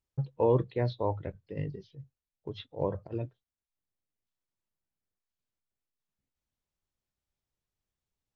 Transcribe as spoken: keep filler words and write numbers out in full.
और क्या शौक रखते हैं, जैसे कुछ और अलग?